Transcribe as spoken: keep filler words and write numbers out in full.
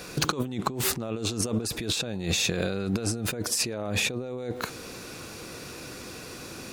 Użytkowników należy zabezpieczenie się, dezynfekcja siodełek,